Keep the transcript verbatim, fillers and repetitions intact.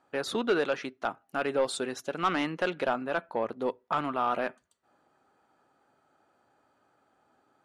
A sud della città, a ridosso ed esternamente al grande raccordo anulare.